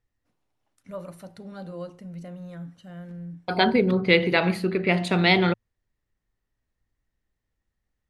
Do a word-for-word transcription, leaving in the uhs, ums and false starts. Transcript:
Lo avrò fatto una o due volte in vita mia, cioè, mm, Ma tanto è inutile tirarmi su che piaccia a me, non lo